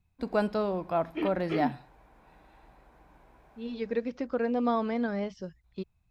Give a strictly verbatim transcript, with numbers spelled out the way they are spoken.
¿Tú cuánto cor- corres ya? Y yo creo que estoy corriendo más o menos eso.